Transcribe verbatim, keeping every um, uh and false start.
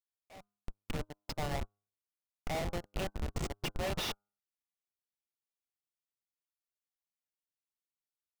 time I was in this situation.